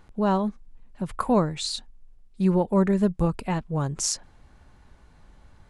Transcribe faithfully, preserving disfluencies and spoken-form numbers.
Well, of course, you will order the book at once.